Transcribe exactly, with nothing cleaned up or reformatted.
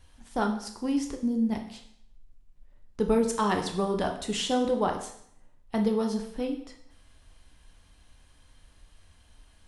A thumb squeezed in the neck. The bird's eyes rolled up to show the white, and there was a faint